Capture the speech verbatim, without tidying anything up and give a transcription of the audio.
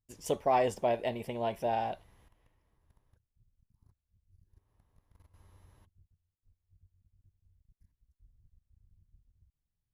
surprised by anything like that.